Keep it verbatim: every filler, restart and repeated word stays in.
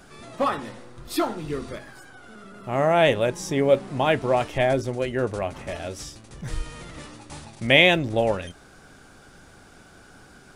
Finally, show me your best. Alright, let's see what my Brock has and what your Brock has. Man Lauren.